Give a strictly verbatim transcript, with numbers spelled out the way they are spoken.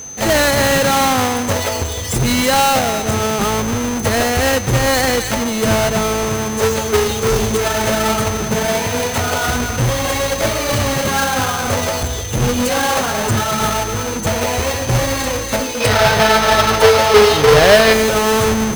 Jai Ram Siya Ram, Jai Jai Siya Ram, Siya Ram Jai Ram Jai Jai Ram, Siya Ram Jai Jai Siya Ram, Jai Ram